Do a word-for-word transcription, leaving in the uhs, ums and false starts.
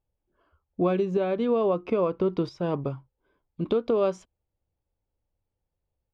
Walizaliwa wakiwa watoto saba. Mtoto wa